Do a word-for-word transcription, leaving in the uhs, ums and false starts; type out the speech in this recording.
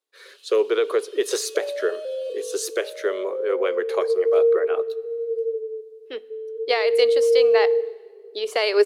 So, but of course, it's a spectrum. It's a spectrum when we're talking about burnout. Hmm. Yeah, it's interesting that you say it was